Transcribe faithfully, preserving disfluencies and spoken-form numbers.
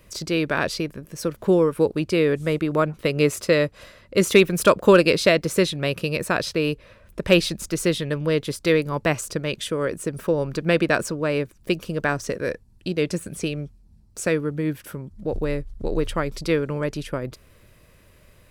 to do, but actually the, the sort of core of what we do. And maybe one thing is to is to even stop calling it shared decision making. It's actually the patient's decision, and we're just doing our best to make sure it's informed. And maybe that's a way of thinking about it that, you know, doesn't seem so removed from what we're what we're trying to do and already tried.